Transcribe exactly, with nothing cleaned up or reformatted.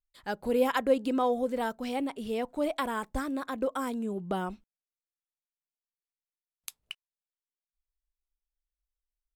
kũrĩa andũ aingĩ maũhũthĩraga kũheana iheo kũrĩ arata na andũ a nyũmba.